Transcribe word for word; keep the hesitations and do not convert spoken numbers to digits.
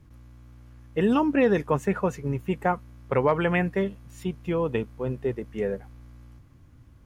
El nombre del concejo significa, probablemente, "sitio de puente de piedra".